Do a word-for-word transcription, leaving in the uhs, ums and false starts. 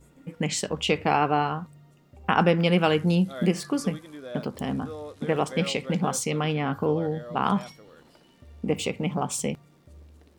než se očekává, a aby měli validní diskuzi na to téma, kde vlastně všechny hlasy mají nějakou váhu, kde všechny hlasy